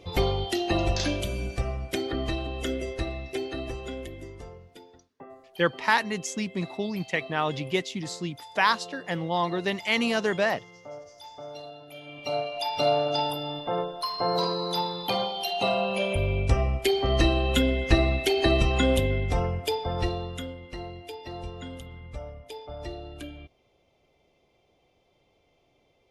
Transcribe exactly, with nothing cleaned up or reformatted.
Their patented sleep and cooling technology gets you to sleep faster and longer than any other bed.